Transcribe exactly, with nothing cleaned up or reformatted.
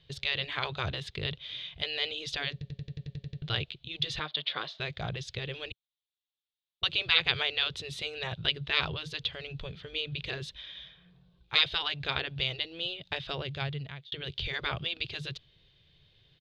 is good and how God is good. And then he started, like, you just have to trust that God is good. And when he, looking back at my notes and seeing that, like, that was the turning point for me, because I felt like God abandoned me. I felt like God didn't actually really care about me, because it's